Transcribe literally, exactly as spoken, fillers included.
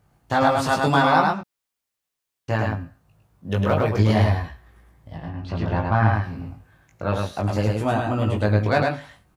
dalam satu malam jam jam berapa itu? Iya, ya, jam berapa? Terus Abis itu cuma menunjukkan itu kan